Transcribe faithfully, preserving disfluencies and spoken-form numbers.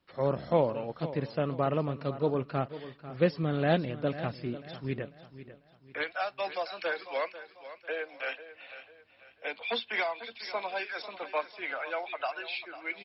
xoor oo ka tirsan baarlamaanka gobolka Westmanland ee dalkaasi Sweden. aad baan maasantahay Ridwan. xusbiga aan ka tirsanahay ee Central Party ayaa waxa dhacday shirweyne